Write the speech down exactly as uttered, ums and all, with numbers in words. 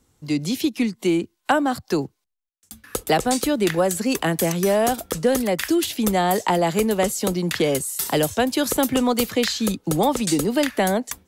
De difficulté, un marteau. La peinture des boiseries intérieures donne la touche finale à la rénovation d'une pièce. Alors peinture simplement défraîchie ou envie de nouvelles teintes,